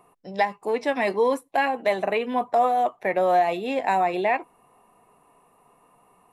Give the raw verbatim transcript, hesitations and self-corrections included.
La escucho, me gusta, del ritmo todo, pero de ahí a bailar